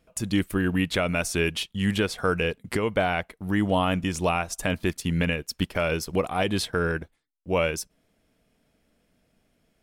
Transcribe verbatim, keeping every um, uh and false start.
to do for your reach out message. You just heard it. Go back, rewind these last ten, fifteen minutes, because what I just heard was